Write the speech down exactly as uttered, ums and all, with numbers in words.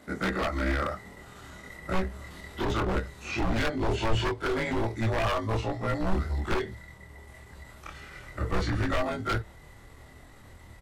de Teclas Negras. ¿eh? Entonces, pues, subiendo son sostenidos y bajando son bemoles, ¿ok? Específicamente